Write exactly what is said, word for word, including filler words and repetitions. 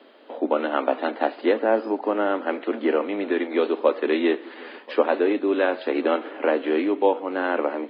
خوبان هموطن تسلیت عرض بکنم. همینطور گرامی می‌داریم یاد و خاطره شهدای دولت، شهیدان رجایی و باهنر و همین